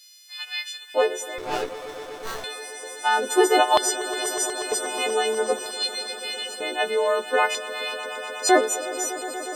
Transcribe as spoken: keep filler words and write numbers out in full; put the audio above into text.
What is the name? Um, Twisted also handling the of your production services.